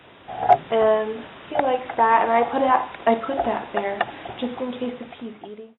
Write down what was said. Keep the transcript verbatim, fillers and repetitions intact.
and he likes that, and I put it, I put that there just in case if he's eating.